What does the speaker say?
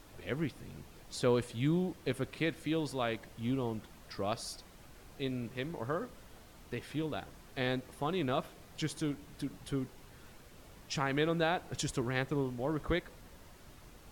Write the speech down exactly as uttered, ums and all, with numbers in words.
everything. So if you if a kid feels like you don't trust in him or her, they feel that. And funny enough, just to to, to chime in on that, just to rant a little more real quick,